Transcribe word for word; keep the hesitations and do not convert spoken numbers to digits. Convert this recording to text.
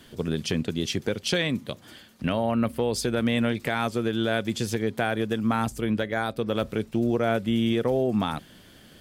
quello del centodieci per cento. Non fosse da meno il caso del vice segretario Del Mastro indagato dalla Pretura di Roma.